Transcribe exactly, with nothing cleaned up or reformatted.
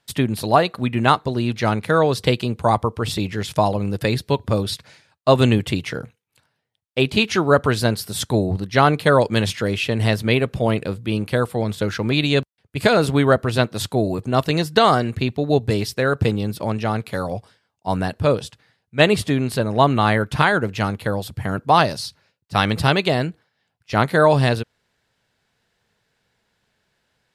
students alike, we do not believe John Carroll is taking proper procedures following the Facebook post of a new teacher. A teacher represents the school. The John Carroll administration has made a point of being careful on social media because we represent the school. If nothing is done, people will base their opinions on John Carroll on that post. Many students and alumni are tired of John Carroll's apparent bias. Time and time again, John Carroll has